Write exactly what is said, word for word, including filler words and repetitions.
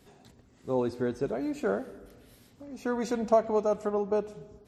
The Holy Spirit said, are you sure? Are you sure we shouldn't talk about that for a little bit?